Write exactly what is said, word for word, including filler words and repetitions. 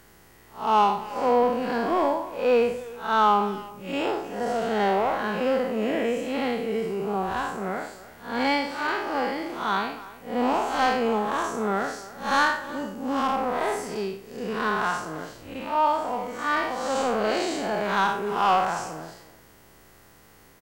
uh, oh, is um,